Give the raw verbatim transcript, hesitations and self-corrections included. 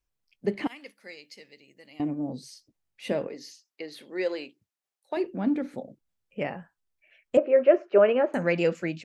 the kind of creativity that animals show is is really quite wonderful. Yeah. If you're just joining us on Radio Free